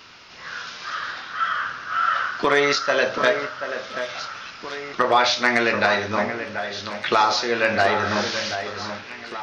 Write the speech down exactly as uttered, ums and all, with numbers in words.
കുറേ സ്ഥലത്ത് പ്രഭാഷണങ്ങൾ ഉണ്ടായിരുന്നു, ക്ലാസ്സുകൾ ഉണ്ടായിരുന്നു.